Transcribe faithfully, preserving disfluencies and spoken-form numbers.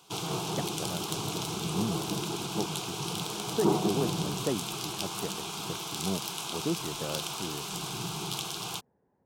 讲的呢题目很有趣，这也是为什么这一集他选的这个题目，我就觉得是